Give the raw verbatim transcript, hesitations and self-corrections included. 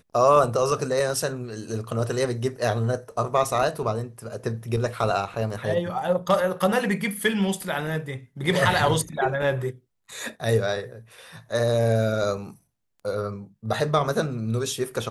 اه انت قصدك اللي هي مثلا القنوات اللي هي بتجيب اعلانات اربع ساعات وبعدين تبقى تب- تجيب لك حلقه، حاجه من الحاجات دي. ايوه، الق- القناه اللي بتجيب فيلم وسط الاعلانات دي، بتجيب حلقه وسط الاعلانات دي. ايوه ايوه. آم، آم، بحب عامه نور الشريف